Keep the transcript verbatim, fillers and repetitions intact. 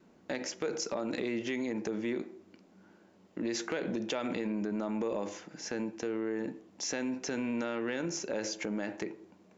Experts on aging interviewed described the jump in the number of centenarians as dramatic.